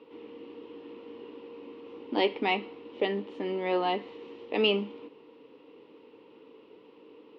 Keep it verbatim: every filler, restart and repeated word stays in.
like my friends in real life. I mean,